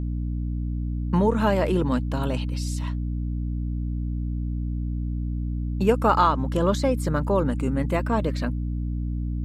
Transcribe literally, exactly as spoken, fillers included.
Murhaaja ilmoittaa lehdessä. Joka aamu kello seitsemän kolmekymmentä ja kahdeksan